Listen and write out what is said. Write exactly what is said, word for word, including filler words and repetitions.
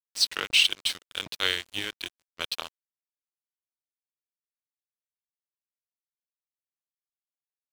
stretched into an entire year didn't matter.